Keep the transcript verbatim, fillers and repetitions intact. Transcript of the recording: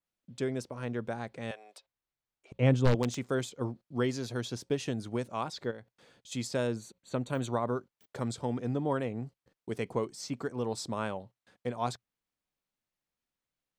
doing this behind her back. And Angela, when she first raises her suspicions with Oscar, she says, sometimes Robert comes home in the morning with a, quote, secret little smile. And Oscar